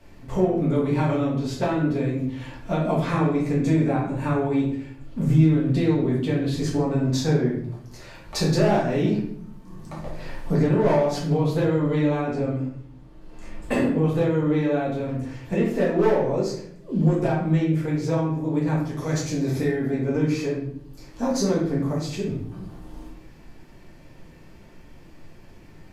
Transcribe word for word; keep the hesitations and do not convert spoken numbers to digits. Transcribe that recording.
Important that we have an understanding uh, of how we can do that and how we view and deal with Genesis one and two. Today, we're going to ask, was there a real Adam? Was there a real Adam? And if there was, would that mean, for example, that we'd have to question the theory of evolution? That's an open question.